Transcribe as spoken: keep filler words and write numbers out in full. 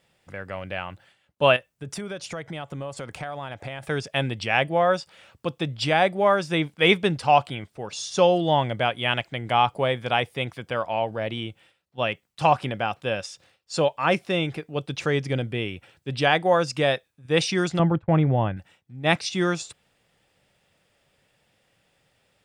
they're going down. But the two that strike me out the most are the Carolina Panthers and the Jaguars. But the Jaguars, they've they've been talking for so long about Yannick Ngakoue that I think that they're already like talking about this. So I think what the trade's going to be, the Jaguars get this year's number twenty-one, next year's